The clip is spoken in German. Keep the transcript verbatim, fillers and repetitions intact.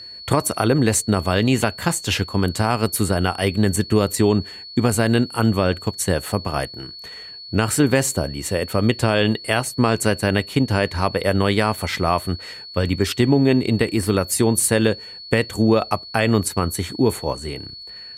Trotz allem lässt Nawalny sarkastische Kommentare zu seiner eigenen Situation über seinen Anwalt Kopzew verbreiten. Nach Silvester ließ er etwa mitteilen, erstmals seit seiner Kindheit habe er Neujahr verschlafen, weil die Bestimmungen in der Isolationszelle Bettruhe ab einundzwanzig Uhr vorsehen.